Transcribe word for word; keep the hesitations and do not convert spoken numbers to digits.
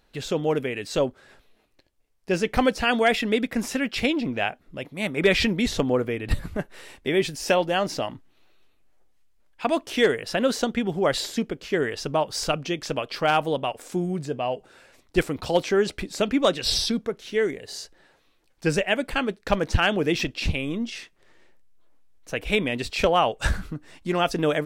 just so motivated. So does it come a time where I should maybe consider changing that? Like, man, maybe I shouldn't be so motivated. Maybe I should settle down some. How about curious? I know some people who are super curious about subjects, about travel, about foods, about different cultures. Some people are just super curious. Does it ever come, come a time where they should change? It's like, hey, man, just chill out. You don't have to know everything.